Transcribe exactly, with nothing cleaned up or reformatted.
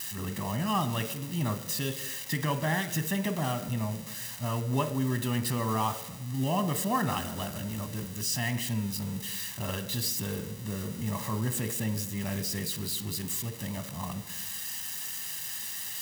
really going on. Like, you know, to to go back, to think about, you know, uh, what we were doing to Iraq long before nine eleven, you know, the, the sanctions and uh, just the, the, you know, horrific things that the United States was, was inflicting upon